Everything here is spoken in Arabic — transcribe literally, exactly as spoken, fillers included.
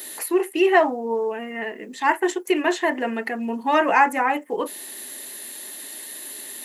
مكسور فيها ومش عارفة شُفتِ المشهد لمّا كان منهار وقعد يعيط في أوضته